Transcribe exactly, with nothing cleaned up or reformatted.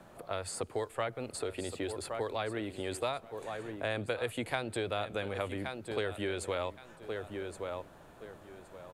a support fragment, so if you need to use the support library, you can use that. Um, but if you can't do that, then we have a player view as well.